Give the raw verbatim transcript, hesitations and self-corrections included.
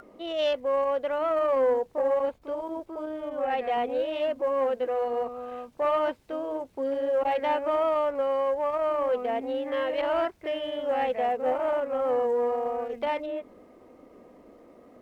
Небодро, поступывай да небодро, поступывай да головой, да не навертывай да головой, да не...